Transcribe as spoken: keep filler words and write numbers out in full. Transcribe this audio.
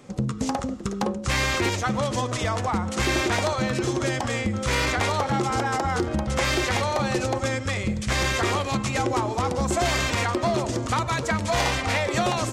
Chango motiawa, chango elubeme, chango rabaraba, chango elubeme, chango motiawa, obacoso, chango, baba chango, hey Dios.